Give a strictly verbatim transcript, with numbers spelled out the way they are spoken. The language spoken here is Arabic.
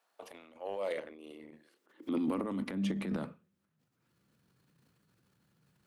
لكن هو يعني من بره ما كانش كده.